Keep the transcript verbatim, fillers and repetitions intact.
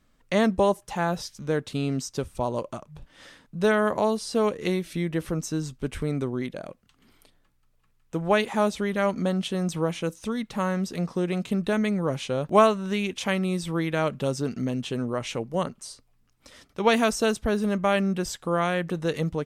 and both tasked their teams to follow up. There are also a few differences between the readout. The White House readout mentions Russia three times, including condemning Russia, while the Chinese readout doesn't mention Russia once. The White House says President Biden described the implications